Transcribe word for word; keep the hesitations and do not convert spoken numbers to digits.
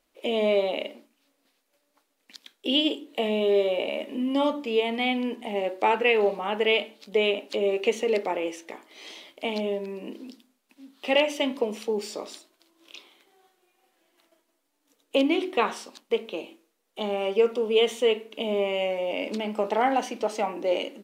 eh, y eh, no tienen eh, padre o madre de, eh, que se le parezca. Eh, crecen confusos. En el caso de que eh, yo tuviese, eh, me encontrara en la situación de,